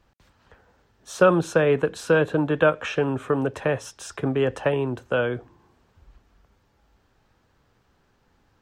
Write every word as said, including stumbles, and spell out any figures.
Some say that certain deduction from the tests can be attained, though.